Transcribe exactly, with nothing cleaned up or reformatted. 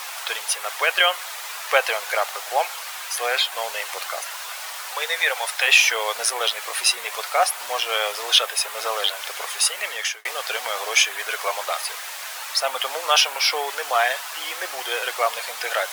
сторінці на Patreon, patreon крапка com слеш ноунеймподкаст. Ми не віримо в те, що незалежний професійний подкаст може залишатися незалежним та професійним, якщо він отримує гроші від рекламодавців. Саме тому в нашому шоу немає і не буде рекламних інтеграцій.